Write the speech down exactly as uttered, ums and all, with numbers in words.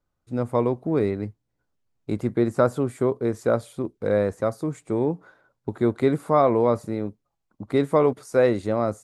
não falou com ele. E tipo, ele se assustou, ele se, assu- eh, se assustou, porque o que ele falou, assim, o, o que ele falou pro Sejão,